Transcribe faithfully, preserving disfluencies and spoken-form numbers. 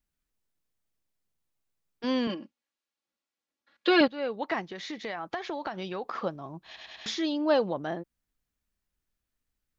嗯。对对，我感觉是这样，但是我感觉有可能是因为我们